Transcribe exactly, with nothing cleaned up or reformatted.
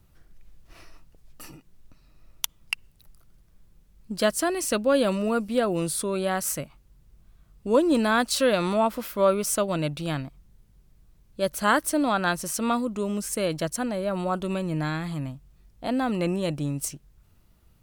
Gyata ne sɛbɔ yɛ mmoa bi a wɔn nsuo yɛ asɛ. Wɔn nyinaa kyerɛ mmoa foforɔ resɛ wɔn aduane. Yɛtaa te no anansesɛm ahodoɔ mu sɛ gyata na ɛyɛ mmoadoma nyinaa hene, ɛnam n'ani ade nti.